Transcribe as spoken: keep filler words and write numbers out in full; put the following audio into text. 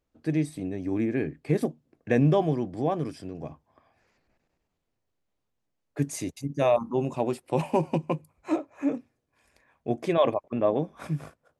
드릴 수 있는 요리를 계속 랜덤으로 무한으로 주는 거야. 그치. 진짜 너무 가고 싶어. 오키나와로 바꾼다고?